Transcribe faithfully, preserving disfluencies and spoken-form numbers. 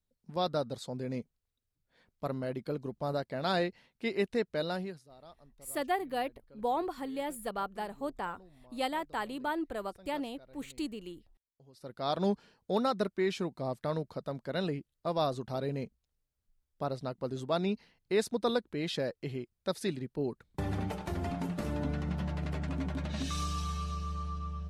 ਵਾਧਾ ਦਰਸਾਉਂਦੇ ਨੇ। ਪਰ ਮੈਡੀਕਲ ਗਰੁੱਪਾਂ ਦਾ ਕਹਿਣਾ ਹੈ की येथे ਪਹਿਲਾਂ ही हजारा सदर गट बॉम्ब हल्ल्यास जबाबदार होता याला तालिबान प्रवक्त्याने पुष्टी दिली। ਉਹ ਸਰਕਾਰ ਨੂੰ ਉਹਨਾਂ ਦਰਪੇਸ਼ ਰੁਕਾਵਟਾਂ ਨੂੰ ਖਤਮ ਕਰਨ ਲਈ ਆਵਾਜ਼ ਉਠਾ ਰਹੇ ਨੇ। ਪਾਰਸ ਨਾਗਪਾਲ ਦੀ ਜ਼ੁਬਾਨੀ ਇਸ ਮੁਤਲਕ ਪੇਸ਼ ਹੈ ਇਹ ਤਫਸੀਲੀ ਰਿਪੋਰਟ।